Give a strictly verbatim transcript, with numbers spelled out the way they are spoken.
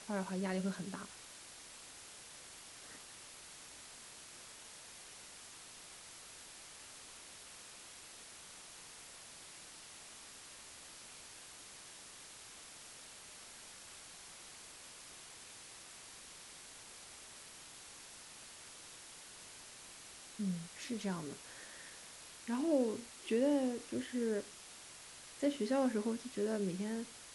不然的话压力会很大。嗯，是这样的。然后觉得就是在学校的时候就觉得每天